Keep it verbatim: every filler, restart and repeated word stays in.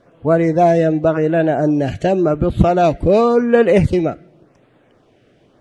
ولذا ينبغي لنا أن نهتم بالصلاة كل الاهتمام.